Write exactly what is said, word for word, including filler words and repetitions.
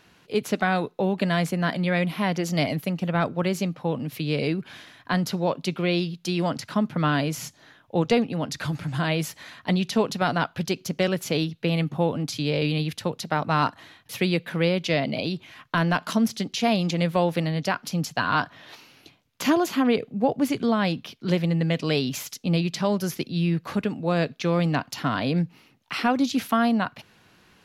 It's about organising that in your own head, isn't it? And thinking about what is important for you and to what degree do you want to compromise or don't you want to compromise? And you talked about that predictability being important to you. You know, you've talked about that through your career journey and that constant change and evolving and adapting to that. Tell us, Harriet, what was it like living in the Middle East? You know, you told us that you couldn't work during that time. How did you find that?